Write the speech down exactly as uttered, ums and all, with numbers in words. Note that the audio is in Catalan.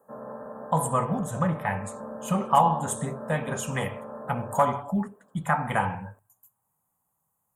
Els barbuts americans són aus d'aspecte grassonet, amb coll curt i cap gran.